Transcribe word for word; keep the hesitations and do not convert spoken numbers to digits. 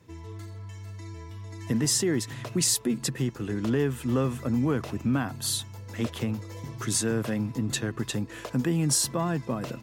In this series, we speak to people who live, love and work with maps, making, preserving, interpreting and being inspired by them.